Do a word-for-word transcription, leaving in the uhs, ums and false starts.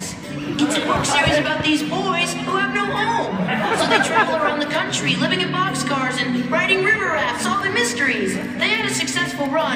It's a book series about these boys who have no home. So they travel around the country, living in boxcars and riding river rafts, solving mysteries. They had a successful run.